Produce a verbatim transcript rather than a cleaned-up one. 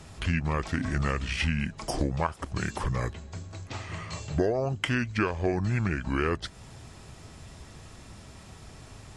قیمت انرژی کمک می کند. بانک جهانی می گوید